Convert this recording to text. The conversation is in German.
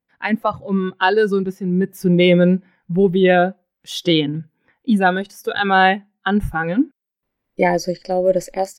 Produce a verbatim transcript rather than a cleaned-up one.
Einfach um alle so ein bisschen mitzunehmen, wo wir stehen. Isa, möchtest du einmal anfangen? Ja, also ich glaube, das Erste,